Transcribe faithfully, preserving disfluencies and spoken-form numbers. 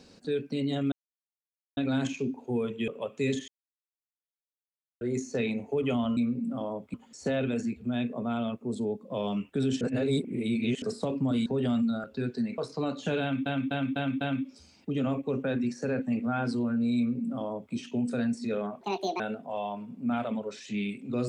történjen meg, lássuk, hogy a térség részein hogyan a, szervezik meg a vállalkozók a közösségi és a szakmai, hogyan történik asztalatcsere. Ugyanakkor pedig szeretnénk vázolni a kis konferencia keretében a máramarosi gazdasági